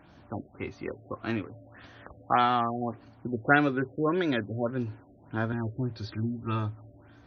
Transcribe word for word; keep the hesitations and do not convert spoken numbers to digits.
don't pace yet. So anyway, uh, at the time of this filming, I haven't I haven't had time to sleep. Uh,